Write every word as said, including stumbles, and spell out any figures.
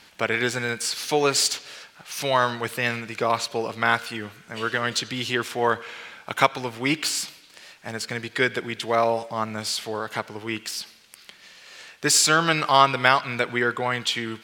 but it is in its fullest form within the Gospel of Matthew. And we're going to be here for a couple of weeks, and it's going to be good that we dwell on this for a couple of weeks. This Sermon on the Mountain that we are going to